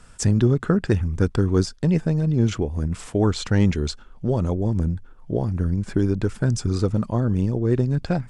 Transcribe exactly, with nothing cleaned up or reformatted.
It seemed to occur to him that there was anything unusual in four strangers, one a woman, wandering through the defenses of an army awaiting attack.